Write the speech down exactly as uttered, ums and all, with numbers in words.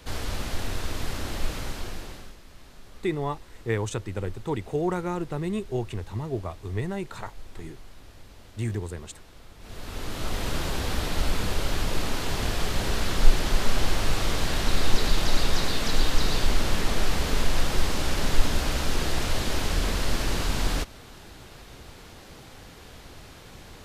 っていうのは、えー、おっしゃっていただいた通り、甲羅があるために大きな卵が産めないからという理由でございました。